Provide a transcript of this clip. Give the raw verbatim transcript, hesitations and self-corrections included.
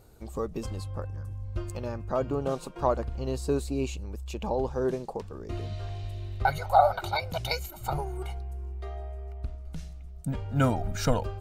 for a business partner, and I am proud to announce a product in association with Chital Herd Incorporated. Are you going to clean the teeth for food? N- no, shut up.